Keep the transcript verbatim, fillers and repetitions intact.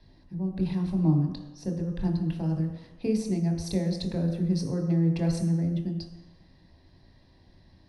"I won't be half a moment," said the repentant father, hastening upstairs to go through his ordinary dressing arrangement.